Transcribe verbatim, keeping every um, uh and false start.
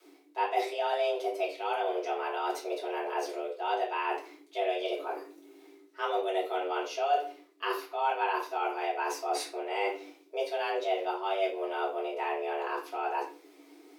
و به خیال اینکه تکرار اون جملات میتونن از رویداد بعد جلوگیری کنن. همونگونه که عنوان شد، افکار و رفتارهای وسواسگونه میتونن جلوه های گوناگونی در میان افراد